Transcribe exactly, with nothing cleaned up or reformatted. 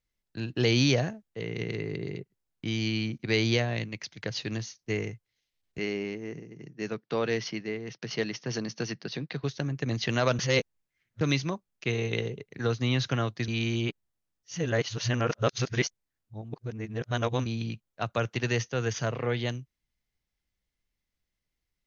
l- leía eh, y veía en explicaciones de, de, de doctores y de especialistas en esta situación que justamente mencionaban ese- lo mismo, que los niños con autismo y se la hizo en un buen dinero, y a partir de esto desarrollan